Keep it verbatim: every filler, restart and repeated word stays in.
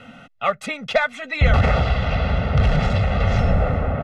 Our team captured the area.